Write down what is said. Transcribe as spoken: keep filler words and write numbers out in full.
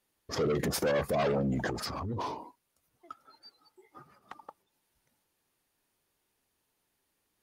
so they can start following you. Cause